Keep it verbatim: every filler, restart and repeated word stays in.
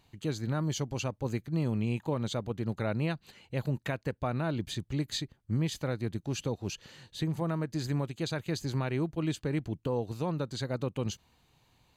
ρωσικές δυνάμεις, όπως αποδεικνύουν οι εικόνες από την Ουκρανία, έχουν κατ' επανάληψη πλήξει μη στρατιωτικούς στόχους. Σύμφωνα με τις δημοτικές αρχές της Μαριούπολης, περίπου το ογδόντα τοις εκατό των